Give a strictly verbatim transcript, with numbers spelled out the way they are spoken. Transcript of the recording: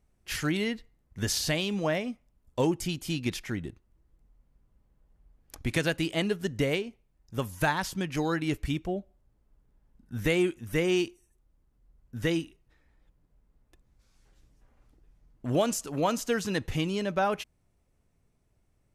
treated the same way O T T gets treated. Because at the end of the day, the vast majority of people, they, they, they, once, once there's an opinion about you,